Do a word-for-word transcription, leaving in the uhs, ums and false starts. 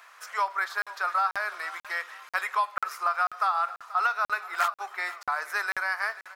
Rescue operation चल रहा है। नेवी के हेलीकॉप्टर्स लगातार अलग अलग इलाकों के जायजे ले रहे हैं।